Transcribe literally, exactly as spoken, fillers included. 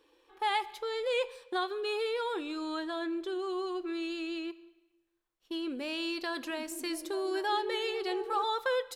perpetually love me or you'll undo me. He made addresses to the maiden prophet